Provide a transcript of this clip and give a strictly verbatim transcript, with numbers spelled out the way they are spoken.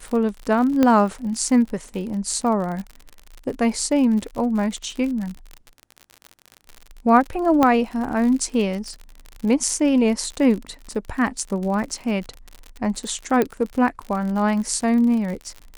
full of dumb love and sympathy and sorrow, that they seemed almost human. Wiping away her own tears, Miss Celia stooped to pat the white head and to stroke the black one lying so near it,